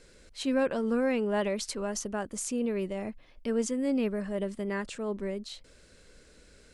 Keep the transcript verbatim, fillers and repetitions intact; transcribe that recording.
She wrote alluring letters to us about the scenery there. It was in the neighborhood of the Natural Bridge.